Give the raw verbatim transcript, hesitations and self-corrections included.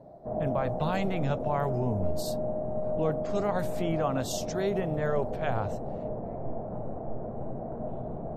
and by binding up our wounds, Lord, put our feet on a straight and narrow path